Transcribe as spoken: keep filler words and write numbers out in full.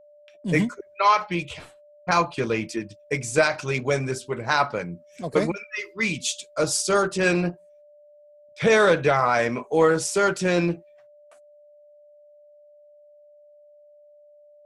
Mm-hmm. They could not be calculated exactly when this would happen. Okay. But when they reached a certain paradigm or a certain